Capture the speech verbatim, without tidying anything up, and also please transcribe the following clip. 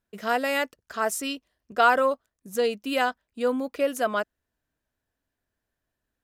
मेघालयांत खासी, गारो, जैतिया ह्यो मुखेल जमाती आसात.